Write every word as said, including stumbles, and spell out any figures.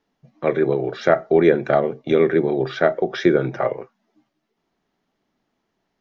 el Ribagorçà Oriental i el Ribagorçà Occidental.